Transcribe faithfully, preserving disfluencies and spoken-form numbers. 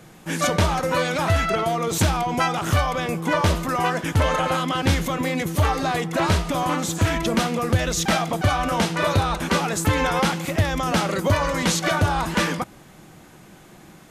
Så parlega, revolução, moda joven, crowd floor. Corre la manifa, minifalda i tactons. Jo m'engolveres cap a pa no pagar. Palestina, H M, la revoluïscarà.